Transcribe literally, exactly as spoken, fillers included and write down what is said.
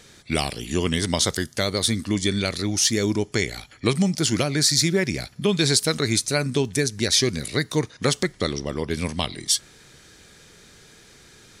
Las regiones más afectadas incluyen la Rusia europea, los montes Urales y Siberia, donde se están registrando desviaciones récord respecto a los valores normales.